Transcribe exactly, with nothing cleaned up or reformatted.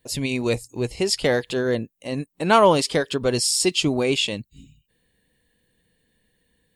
to me with, with his character and, and, and not only his character but his situation.